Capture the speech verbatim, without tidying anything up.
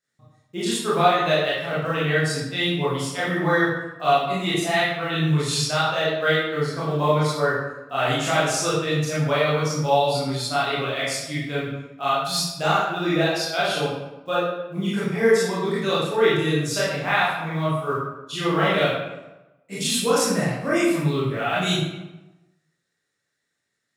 He just provided that that kind of Brenden Aaronson thing where he's everywhere. Uh, in the attack, Brenden was just not that great. There was a couple moments where uh, he tried to slip in Tim Weah with some balls and was just not able to execute them. Uh, just not really that special. But when you compare it to what Luca De La Torre did in the second half, coming on for Gio Reyna, it just wasn't that great from Luca. I mean,